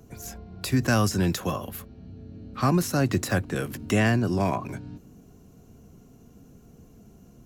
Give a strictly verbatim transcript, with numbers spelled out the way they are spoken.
two thousand twelve. Homicide Detective Dan Long